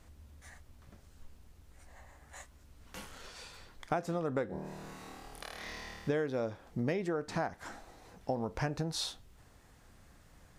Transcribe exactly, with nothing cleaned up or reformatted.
That's another big one. There's a major attack on repentance